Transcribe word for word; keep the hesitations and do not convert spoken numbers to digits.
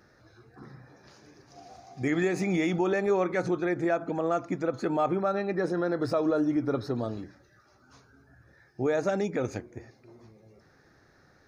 दिग्विजय सिंह यही बोलेंगे और क्या सोच रहे थे आप? कमलनाथ की तरफ से माफ़ी मांगेंगे जैसे मैंने बिसाहू लाल जी की तरफ से मांग ली? वो ऐसा नहीं कर सकते।